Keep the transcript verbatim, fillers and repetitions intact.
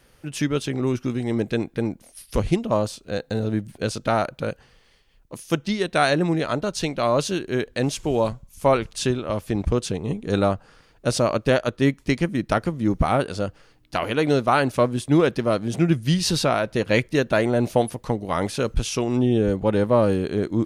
typer af teknologisk udvikling, men den, den forhindrer os, at vi, altså der, der, fordi at der er alle mulige andre ting, der også øh, ansporer folk til at finde på ting, ikke? Eller, altså, og, der, og det, det kan vi, der kan vi jo bare, altså, der er jo heller ikke noget i vejen for, hvis nu, at det var, hvis nu det viser sig, at det er rigtigt, at der er en eller anden form for konkurrence og personlig uh, whatever uh,